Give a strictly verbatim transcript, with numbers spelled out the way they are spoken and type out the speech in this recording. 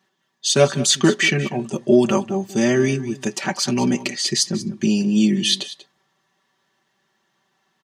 Circumscription of the order will vary with the taxonomic system being used.